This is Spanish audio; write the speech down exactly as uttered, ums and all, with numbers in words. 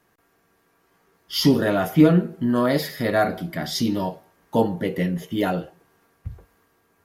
Su relación no es jerárquica, sino competencial.